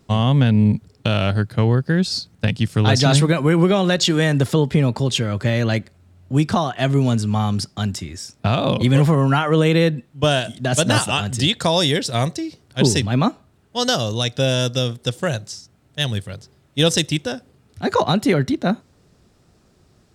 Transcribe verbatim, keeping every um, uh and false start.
mom and uh, her coworkers. Thank you for listening. All right, Josh, we're gonna we're gonna let you in the Filipino culture, okay? Like we call everyone's moms aunties. Oh, even if we're not related, but that's, but that's not. Auntie. Do you call yours auntie? I say my mom. Well, no, like the the the friends, family friends. You don't say tita? I call auntie or tita.